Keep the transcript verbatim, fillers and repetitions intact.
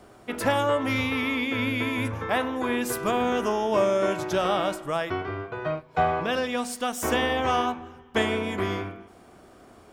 Tell me and whisper the words just right. Meglio stasera, baby.